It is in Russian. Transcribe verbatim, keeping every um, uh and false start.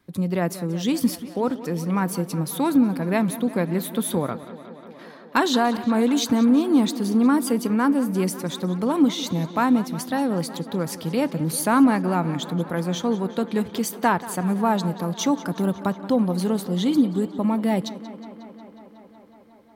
внедрять в свою жизнь спорт, заниматься этим осознанно, когда им стукает лет сто сорок. А жаль, мое личное мнение, что заниматься этим надо с детства, чтобы была мышечная память, выстраивалась структура скелета, но самое главное, чтобы произошел вот тот легкий старт, самый важный толчок, который потом во взрослой жизни будет помогать.